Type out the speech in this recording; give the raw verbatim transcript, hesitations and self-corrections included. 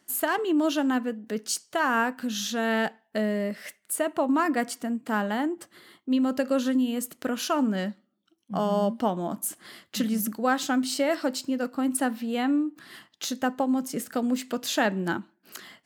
Czasami może nawet być tak, że y, chce pomagać ten talent, mimo tego, że nie jest proszony o mhm. pomoc. Czyli mhm. zgłaszam się, choć nie do końca wiem, czy ta pomoc jest komuś potrzebna.